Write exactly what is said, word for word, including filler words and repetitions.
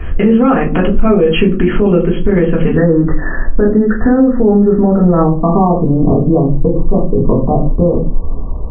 It is right that a poet should be full of the spirit of his age, but the external forms of modern love are hardly as yet expressive of that spirit.